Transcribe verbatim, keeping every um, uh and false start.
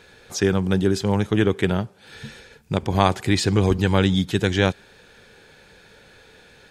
Jenom v neděli jsme mohli chodit do kina na pohádky, když jsem byl hodně malý dítě, takže já